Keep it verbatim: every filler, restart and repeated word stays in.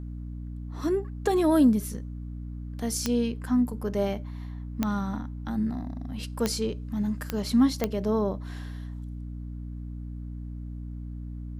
本当に多いんです。私韓国でまああの引っ越し、まあ、何回かしましたけど、